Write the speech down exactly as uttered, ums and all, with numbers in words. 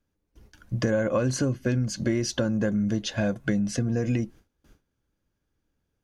There are also films based on them which have been similarly